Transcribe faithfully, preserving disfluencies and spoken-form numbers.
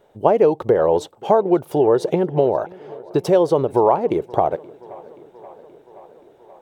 white oak barrels, hardwood floors, and more. Details on the variety of product